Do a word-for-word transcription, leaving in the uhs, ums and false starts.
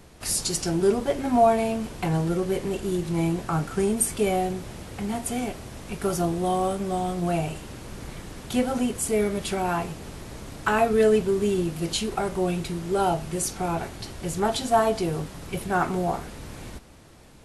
Just a little bit in the morning and a little bit in the evening on clean skin, and that's it. It goes a long, long way. Give Elite Serum a try. I really believe that you are going to love this product as much as I do, if not more.